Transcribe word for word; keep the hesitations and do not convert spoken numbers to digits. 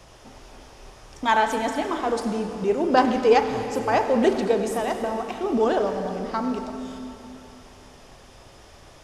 narasinya sebenarnya harus di, dirubah gitu ya, supaya publik juga bisa lihat bahwa eh lo boleh lo ngomongin H A M gitu.